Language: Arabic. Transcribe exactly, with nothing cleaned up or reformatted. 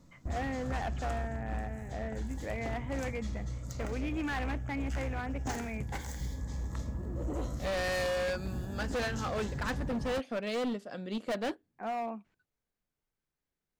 آه لا ف آه، دي تبقى حلوة جدا. طب قولي لي معلومات تانية، طيب لو عندك معلومات. آه مثلا هقول لك، عارفه تمثال الحريه اللي في امريكا ده؟ اه